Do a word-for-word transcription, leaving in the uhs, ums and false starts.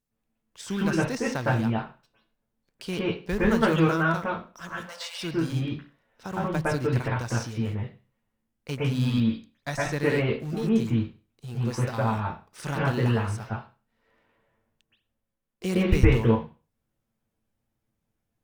sulla Sulla stessa stessa via via che che per per una una giornata giornata hanno hanno deciso deciso di di fare un fare un pezzo di pezzo di tratta tratta assieme assieme e e di di essere essere uniti uniti in in questa questa fratellanza. fratellanza. E E ripeto, ripeto,